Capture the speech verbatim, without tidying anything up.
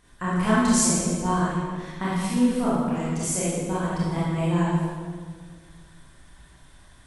I've come to say goodbye, and few folk like to say goodbye to them they love.